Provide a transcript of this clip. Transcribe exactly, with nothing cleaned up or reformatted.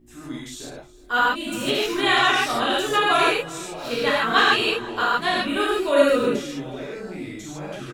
আপনি যে সুরে আমার সমালোচনা করেন সেটা আমাকে আপনার বিরোধী করে তোলে।